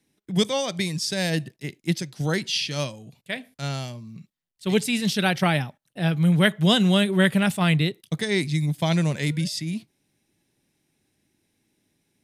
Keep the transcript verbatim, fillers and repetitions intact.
with all that being said, it, it's a great show. Okay. Um. So which season should I try out? I mean, where one, where, where can I find it? Okay, you can find it on A B C.